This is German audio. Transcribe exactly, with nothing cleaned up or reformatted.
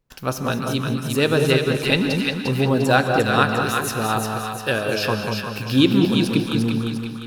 was man was eben selber sehr gut kennt und wo man sagt, der Markt ist zwar äh, schon gegeben und es gibt